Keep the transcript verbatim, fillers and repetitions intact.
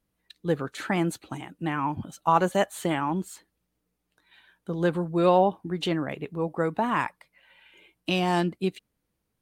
liver transplant. Now, as odd as that sounds, the liver will regenerate. It will grow back. And if